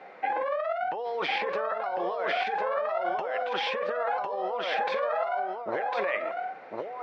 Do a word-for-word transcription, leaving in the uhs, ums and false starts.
Bullshitter alert! Bullshitter alert! Bullshitter alert! Warning!